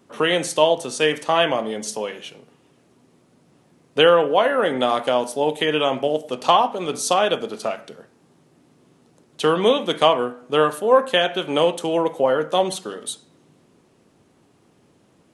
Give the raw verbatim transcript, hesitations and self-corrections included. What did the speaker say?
Pre-install to save time on the installation. There are wiring knockouts located on both the top and the side of the detector. To remove the cover, there are four captive no tool required thumb screws.